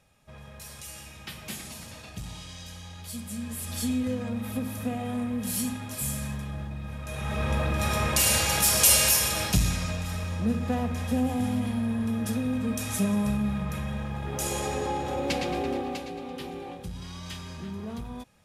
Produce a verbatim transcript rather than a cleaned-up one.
Qui disent qu'il faut faire vite. Ne pas perdre de temps.